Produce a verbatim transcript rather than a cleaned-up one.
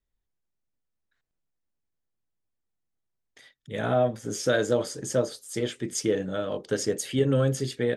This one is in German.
Ja, es ist also auch ist auch sehr speziell, ne? Ob das jetzt vierundneunzig wär